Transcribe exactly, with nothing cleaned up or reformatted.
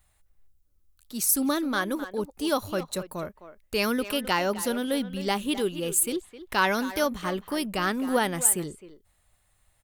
কিছুমান মানুহ অতি অসহ্যকৰ। তেওঁলোকে গায়কজনলৈ বিলাহী দলিয়াইছিল কাৰণ তেওঁ ভালকৈ গান গোৱা নাছিল।